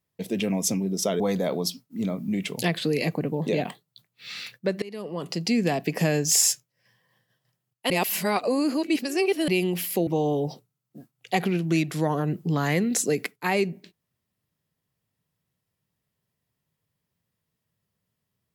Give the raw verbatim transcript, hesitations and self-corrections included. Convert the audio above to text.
if the General Assembly decided a way that was, you know, neutral. Actually equitable, yeah. yeah. But they don't want to do that because full equitably drawn lines. Like, I...